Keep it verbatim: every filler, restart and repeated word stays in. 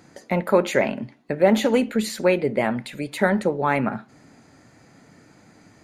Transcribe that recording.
and Cochrane eventually persuaded them to return to Waima.